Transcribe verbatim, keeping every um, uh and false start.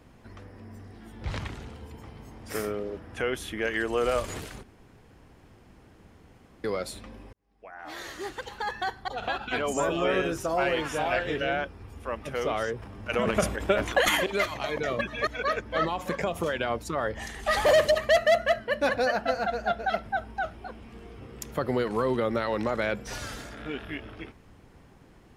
So, Toast, you got your loadout? U S. Wow. You know what? Load is always I expected that from Toast. I'm sorry. I don't expect that. I know, I know. I'm off the cuff right now. I'm sorry. Fucking went rogue on that one. My bad.